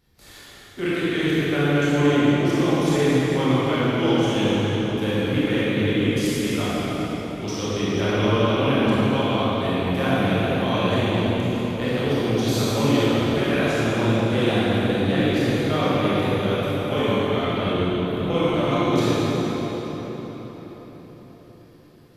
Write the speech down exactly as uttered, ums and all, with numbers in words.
Yrititte yhdittää myös moniin uskomuksiin voimakkaiden tuoksujen, kuten ripeen eli mix-likat. Uskottiin tällä voida monenmoisen vapauden käärmeitä ja vaalea himo. Ehkä uskomuksissa on jotakin perää, sillä monet eläinten jäljiset kaarneet jättävät voimakkaan, voimakkaan hakuiset